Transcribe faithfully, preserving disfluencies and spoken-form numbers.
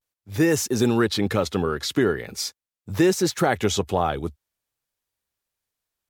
This is enriching customer experience. This is Tractor Supply with